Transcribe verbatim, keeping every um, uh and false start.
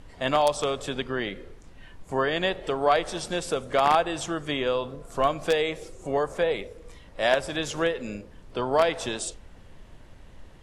and also to the Greek. For in it the righteousness of God is revealed from faith for faith, as it is written, the righteous